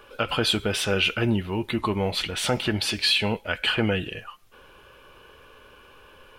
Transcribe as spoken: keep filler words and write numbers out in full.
Après ce passage à niveau que commence la cinquième section à crémaillère.